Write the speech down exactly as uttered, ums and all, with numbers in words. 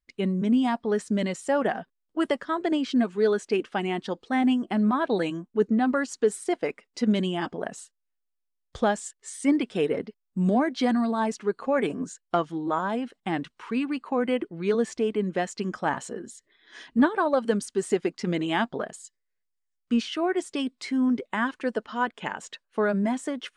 in Minneapolis, Minnesota, with a combination of real estate financial planning and modeling with numbers specific to Minneapolis, plus syndicated, more generalized recordings of live and pre-recorded real estate investing classes, not all of them specific to Minneapolis. Be sure to stay tuned after the podcast for a message